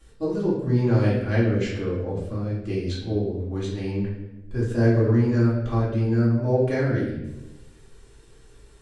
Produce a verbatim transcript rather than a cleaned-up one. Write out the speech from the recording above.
A little green-eyed Irish girl, five days old, was named Pythagorina Podina Mulgari.